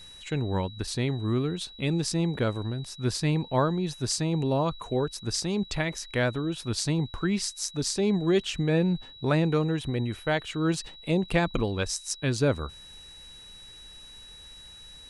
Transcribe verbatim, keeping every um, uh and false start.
world, the same rulers and the same governments, the same armies, the same law courts, the same tax gatherers, the same priests, the same rich men, landowners, manufacturers, and capitalists as ever.